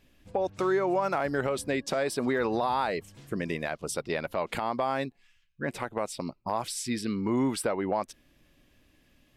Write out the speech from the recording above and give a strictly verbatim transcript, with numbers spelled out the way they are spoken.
Bolt three oh one. I'm your host, Nate Tice, and we are live from Indianapolis at the N F L Combine. We're going to talk about some off-season moves that we want to